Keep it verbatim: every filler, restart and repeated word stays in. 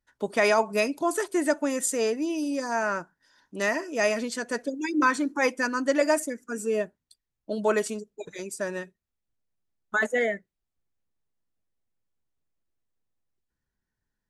Porque aí alguém com certeza ia conhecer ele e ia, né? E aí a gente até tem uma imagem para ir até na delegacia fazer um boletim de ocorrência, né? Mas é,